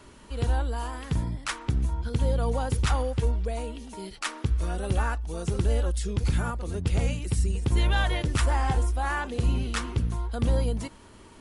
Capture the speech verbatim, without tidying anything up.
A lot, a little was overrated, but a lot was a little too complicated. See, zero didn't satisfy me. A million did.